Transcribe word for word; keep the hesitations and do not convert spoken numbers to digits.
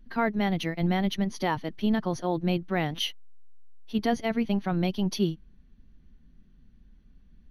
card manager and management staff at Pinnacle's Old Maid branch. He does everything from making tea,